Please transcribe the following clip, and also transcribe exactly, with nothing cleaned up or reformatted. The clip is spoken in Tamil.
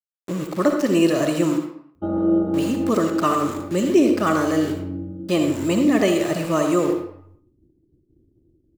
உன் குடத்து நீர் அறியும் மெய்ப்பொருள் காணும் மெல்லிய காணலில் என் மென்னடை அறிவாயோ?